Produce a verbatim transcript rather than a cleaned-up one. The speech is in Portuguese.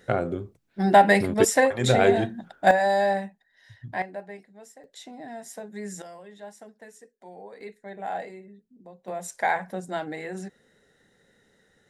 Complicado. Ainda bem que Não tem você tinha, humanidade. é, ainda bem que você tinha essa visão e já se antecipou e foi lá e botou as cartas na mesa.